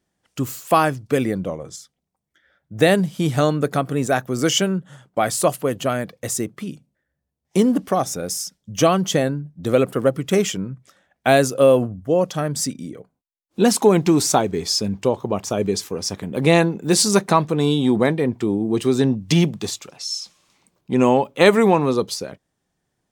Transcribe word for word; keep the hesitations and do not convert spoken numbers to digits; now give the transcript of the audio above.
to five billion dollars. Then he helmed the company's acquisition by software giant S A P. In the process, John Chen developed a reputation as a wartime C E O. Let's go into Sybase and talk about Sybase for a second. Again, this is a company you went into which was in deep distress. You know, everyone was upset.